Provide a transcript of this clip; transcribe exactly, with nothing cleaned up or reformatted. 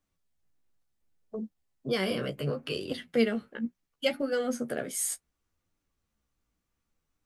Ya, ya me tengo que ir, pero ya jugamos otra vez.